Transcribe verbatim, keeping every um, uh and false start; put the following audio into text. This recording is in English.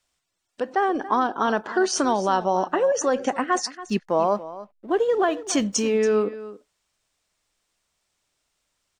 But then on, on a personal level, I always like to ask people, what do you like to do